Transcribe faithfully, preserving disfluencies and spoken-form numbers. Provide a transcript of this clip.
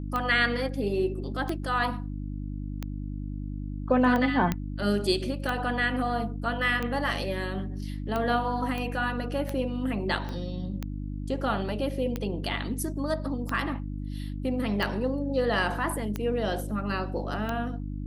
Conan ấy thì cũng có thích coi. Conan ấy Conan, hả? ừ, chị thích coi Conan thôi. Conan với lại à, lâu lâu hay coi mấy cái phim hành động, chứ còn mấy cái phim tình cảm sướt mướt không khoái đâu. Phim hành động giống như là Fast and Furious hoặc là của